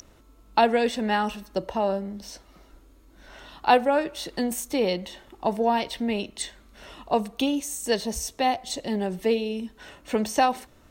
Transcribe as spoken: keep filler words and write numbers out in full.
I wrote him out of the poems. I wrote instead of white meat, of geese that are spat in a V from South